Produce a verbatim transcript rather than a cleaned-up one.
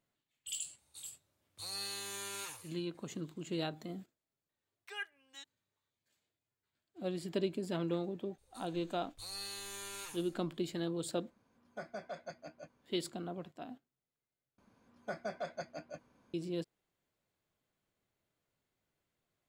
चलिए क्वेश्चन पूछे जाते हैं और इसी तरीके से हम लोगों को तो आगे का जो भी कंपटीशन है वो सब फेस करना पड़ता है। कीजिए